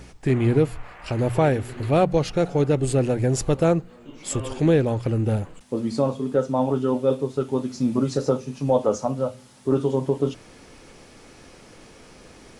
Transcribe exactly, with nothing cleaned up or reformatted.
Temirov, Hanafayev va boshqa qoidabuzarlarga nisbatan sud hukmi e'lon qilindi. O'zbekiston Respublikasi Ma'muriy javobgarlik to'g'risidagi kodeksining bir yuz sakson uchinchi moddasi hamda bir yuz to'qson to'rtinchi